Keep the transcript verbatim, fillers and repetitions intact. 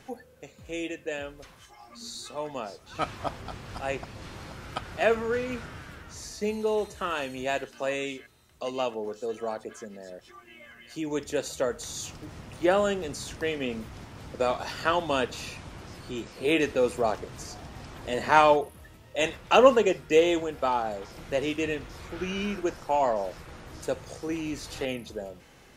I hated them so much. Like, every single time he had to play a level with those rockets in there, he would just start yelling and screaming about how much he hated those rockets. And how, and I don't think a day went by that he didn't plead with Carl to please change them.